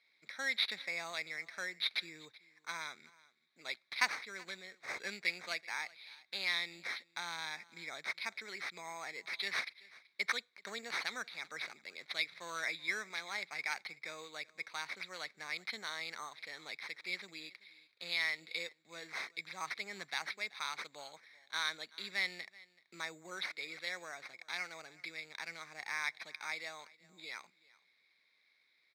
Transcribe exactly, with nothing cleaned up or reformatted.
encouraged to fail and you're encouraged to um, like test your limits and things like that. And uh, you know, it's kept really small, and it's just it's like going to summer camp or something. It's like for a year of my life, I got to go, like the classes were like nine to nine often, like six days a week, and it was exhausting in the best way possible. Um, like even my worst days there where I was like, I don't know what I'm doing, I don't know how to act, like I don't, you know,